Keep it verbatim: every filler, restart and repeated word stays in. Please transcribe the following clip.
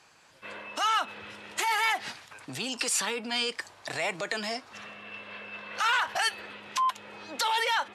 हाँ, है, है। व्हील के साइड में एक रेड बटन है। आ, दबा दिया।